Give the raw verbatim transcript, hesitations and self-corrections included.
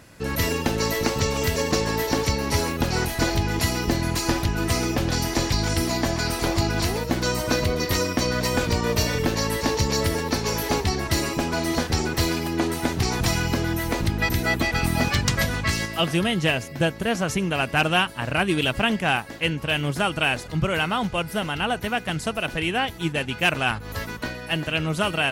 Els diumenges, de tres a cinc de la tarda, a Ràdio Vilafranca, Entre Nosaltres, un programa on pots demanar la teva cançó preferida i dedicar-la. Entre Nosaltres.